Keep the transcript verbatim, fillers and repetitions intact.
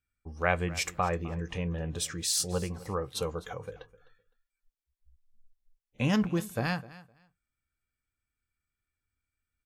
ravaged by the entertainment industry slitting throats over COVID. And with that,